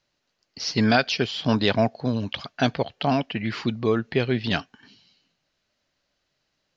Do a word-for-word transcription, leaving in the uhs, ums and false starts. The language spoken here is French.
Ces matchs sont des rencontres importantes du football péruvien.